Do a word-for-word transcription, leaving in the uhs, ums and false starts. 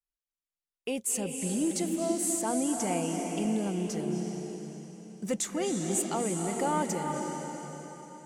It's a beautiful sunny day in London. The twins are in the garden.